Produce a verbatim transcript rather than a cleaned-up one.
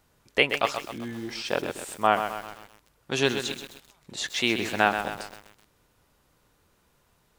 Denk acht uur zelf, maar we zullen het zien. Dus ik zie jullie vanavond.